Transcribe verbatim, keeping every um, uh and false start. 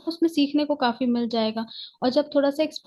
उसमें सीखने को काफी मिल जाएगा। और जब थोड़ा सा